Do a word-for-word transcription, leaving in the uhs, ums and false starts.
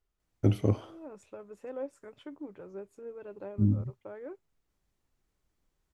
Einfach. Ja, das, bisher läuft es ganz schön gut. Also jetzt sind wir bei der dreihundert-Euro-Frage.